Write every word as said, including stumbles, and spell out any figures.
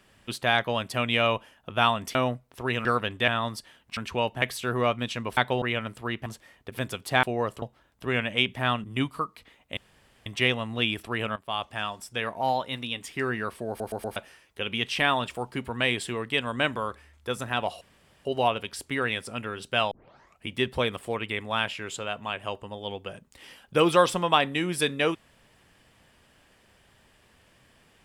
tackle Antonio Valentino, three hundred Dervin Downs, two hundred twelve Hexter, who I've mentioned before, tackle, three hundred three pounds, defensive tackle, three hundred eight pound Newkirk, and, and Jalen Lee, three hundred five pounds. They're all in the interior for four four four. Going to be a challenge for Cooper Mays, who, again, remember, doesn't have a whole lot of experience under his belt. He did play in the Florida game last year, so that might help him a little bit. Those are some of my news and notes.